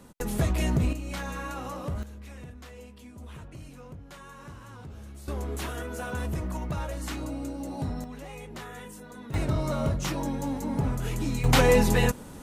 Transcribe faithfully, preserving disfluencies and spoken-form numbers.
faking me out, can't make you happier now. Sometimes all I think about is you. Late nights in the middle of June. You always been